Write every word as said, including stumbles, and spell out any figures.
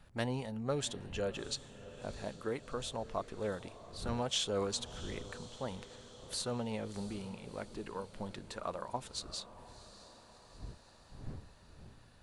Many and most of the judges have had great personal popularity, so much so as to create complaint of so many of them being elected or appointed to other offices.